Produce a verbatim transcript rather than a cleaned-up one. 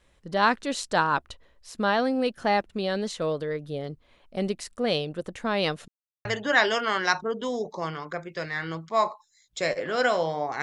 The doctor stopped, smilingly clapped me on the shoulder again, and exclaimed with a triumph, La verdura loro non la producono, capito? Ne hanno poco, cioè loro